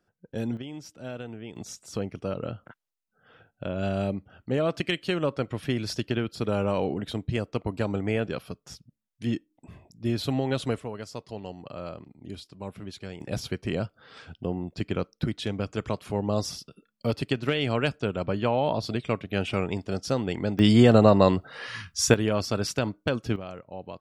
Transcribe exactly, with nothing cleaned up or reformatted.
En vinst är en vinst, så enkelt är det. Um, men jag tycker det är kul att en profil sticker ut sådär och liksom petar på gammal media, för att vi, det är så många som har ifrågasatt honom um, just varför vi ska ha in S V T. De tycker att Twitch är en bättre plattform. Och jag tycker Dre har rätt i det där. Bara, ja, alltså det är klart att du kan köra en internetsändning, men det ger en annan seriösare stämpel tyvärr av att